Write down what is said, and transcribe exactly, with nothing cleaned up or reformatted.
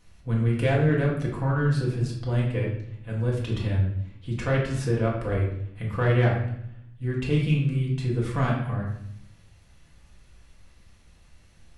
When we gathered up the corners of his blanket and lifted him, he tried to sit upright and cried out, "You're taking me to the front, aren't you?"